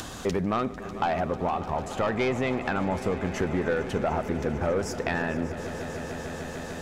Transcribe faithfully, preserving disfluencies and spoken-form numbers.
David Monk. I have a blog called Stargazing, and I'm also a contributor to the Huffington Post. And